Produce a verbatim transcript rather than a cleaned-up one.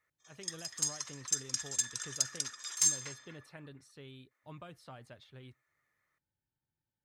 I think the left and right thing is really important because I think, you know, there's been a tendency on both sides, actually,